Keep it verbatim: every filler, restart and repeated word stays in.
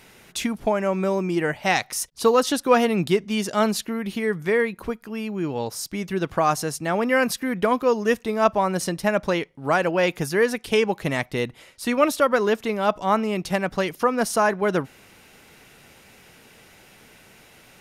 two point oh millimeter hex. So let's just go ahead and get these unscrewed here very quickly. We will speed through the process. Now when you're unscrewed, don't go lifting up on this antenna plate right away because there is a cable connected. So you want to start by lifting up on the antenna plate from the side where the